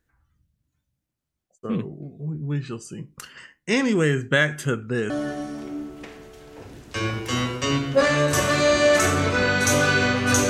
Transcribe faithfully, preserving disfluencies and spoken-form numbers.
So hmm. we shall see. Anyways, back to this.